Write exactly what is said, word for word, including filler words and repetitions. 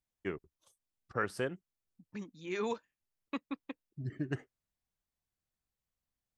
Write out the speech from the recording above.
You. Person. You.